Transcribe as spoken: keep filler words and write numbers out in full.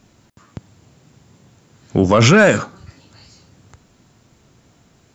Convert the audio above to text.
уважаю